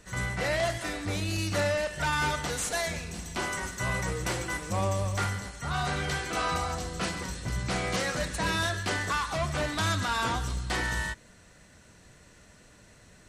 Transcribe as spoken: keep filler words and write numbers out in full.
Yeah, to me they're about the same. Mother-in-law, mother-in-law. Every time I open my mouth,